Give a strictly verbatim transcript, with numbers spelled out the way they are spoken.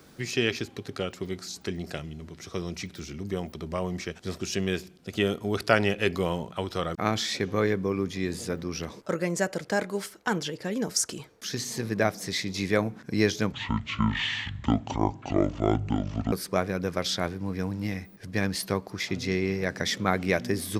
Oczywiście jak się spotyka człowiek z czytelnikami, no bo przychodzą ci, którzy lubią, podobało im się, w związku z czym jest takie łechtanie ego autora. Aż się boję, bo ludzi jest za dużo. Organizator targów Andrzej Kalinowski. Wszyscy wydawcy się dziwią, jeżdżą przecież do Krakowa, do Wrocławia, do Warszawy, mówią nie. W Białymstoku się dzieje jakaś magia, to jest zupełnie